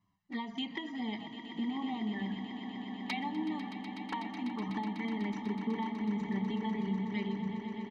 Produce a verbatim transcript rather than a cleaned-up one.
Las dietas de Númenor eran una parte importante de la estructura administrativa del imperio.